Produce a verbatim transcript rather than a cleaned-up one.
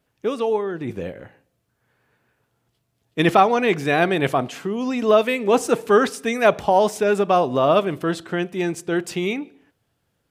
It was already there. And if I want to examine if I'm truly loving, what's the first thing that Paul says about love in First Corinthians thirteen?